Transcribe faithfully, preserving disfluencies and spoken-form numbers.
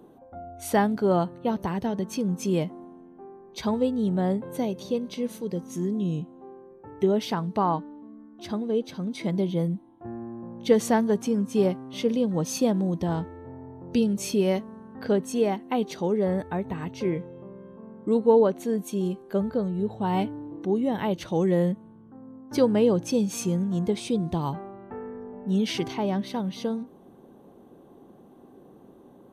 三个要达到的境界，成为你们在天之父的子女，得赏报，成为成全的人。这三个境界是令我羡慕的，并且可借爱仇人而达至。如果我自己耿耿于怀，不愿爱仇人，就没有践行您的训导。您使太阳上升，